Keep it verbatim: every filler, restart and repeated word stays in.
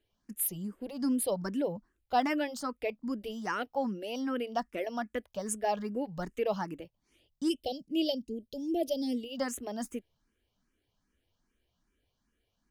ಸಿಹಿ ಹುರಿದುಂಬ್ಸೋ ಬದ್ಲು ಕಡೆಗಣ್ಸೋ ಕೆಟ್ಟ್ ಬುದ್ಧಿ ಯಾಕೋ ಮೇಲ್ನೋರಿಂದ ಕೆಳಮಟ್ಟದ್ ಕೆಲ್ಸ್‌ಗಾರ್ರಿಗೂ ಬರ್ತಿರೋ ಹಾಗಿದೆ. ಈ ಕಂಪ್ನಿಲಂತೂ ತುಂಬಾ ಜನ ಲೀಡರ್ಸ್ ಮನಸ್ಥಿತಿ